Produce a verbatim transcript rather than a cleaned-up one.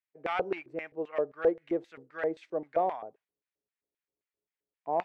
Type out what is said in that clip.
Godly examples are great gifts of grace from God. Often